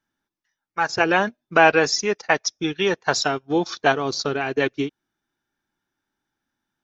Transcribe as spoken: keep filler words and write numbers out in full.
مثلاً بررسی تطبیقی تصوف در آثار ادبی